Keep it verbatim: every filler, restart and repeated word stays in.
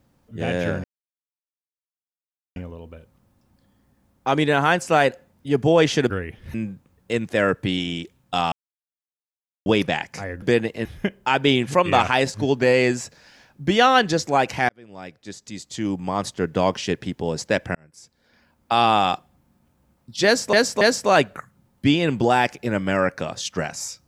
yeah. that journey a little bit. I mean, in hindsight, your boy should have been in therapy uh, way back. I been in, I mean, from yeah. the high school days, beyond just like having like just these two monster dog shit people as step parents. Uh, just, just, just like being black in America stress.